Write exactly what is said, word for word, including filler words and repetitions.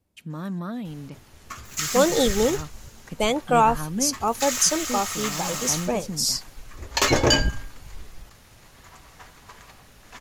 My mind. One evening, Pencroft was offered some coffee by his friends.